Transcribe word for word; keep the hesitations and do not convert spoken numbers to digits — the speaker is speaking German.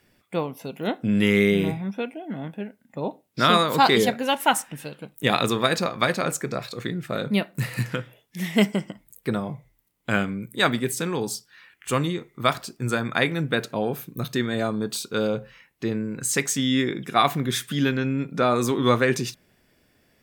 Doch, ein Viertel. Nee. Noch ein Viertel, noch ein Viertel. Doch. Na, okay. Ich habe gesagt fast ein Viertel. Ja, also weiter, weiter als gedacht, auf jeden Fall. Ja. Genau. Ähm, ja, wie geht's denn los? Johnny wacht in seinem eigenen Bett auf, nachdem er ja mit äh, den sexy Grafengespielinnen da so überwältigt.